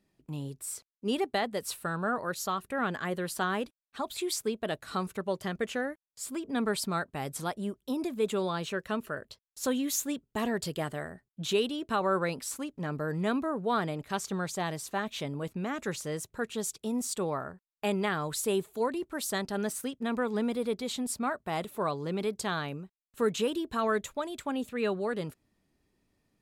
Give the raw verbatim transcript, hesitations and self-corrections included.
needs. Need a bed that's firmer or softer on either side? Helps you sleep at a comfortable temperature? Sleep Number Smart Beds let you individualize your comfort, so you sleep better together. J D Power ranks Sleep Number number one in customer satisfaction with mattresses purchased in-store. And now save forty percent on the Sleep Number Limited Edition Smart Bed for a limited time. For J D Power twenty twenty-three award and